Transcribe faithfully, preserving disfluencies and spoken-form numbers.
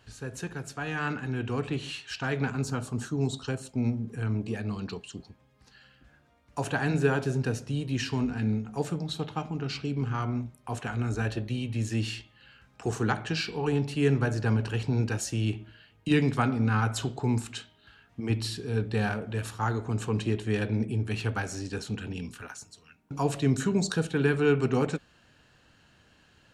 Seit circa zwei Jahren eine deutlich steigende Anzahl von Führungskräften, die einen neuen Job suchen. Auf der einen Seite sind das die, die schon einen Aufhebungsvertrag unterschrieben haben, auf der anderen Seite die, die sich prophylaktisch orientieren, weil sie damit rechnen, dass sie irgendwann in naher Zukunft mit der, der Frage konfrontiert werden, in welcher Weise sie das Unternehmen verlassen sollen. Auf dem Führungskräftelevel bedeutet